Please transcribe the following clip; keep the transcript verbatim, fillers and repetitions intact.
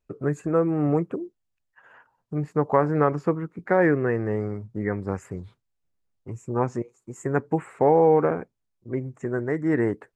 Não ensinou muito, não ensinou quase nada sobre o que caiu no Enem, digamos assim. Ensinou assim, ensina por fora, não ensina nem direito.